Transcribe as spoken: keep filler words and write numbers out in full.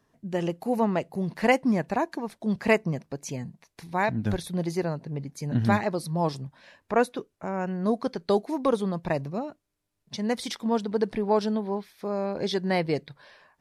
да лекуваме конкретният рак в конкретният пациент. Това е да. персонализираната медицина. Mm-hmm. Това е възможно. Просто а, науката толкова бързо напредва, че не всичко може да бъде приложено в а, ежедневието.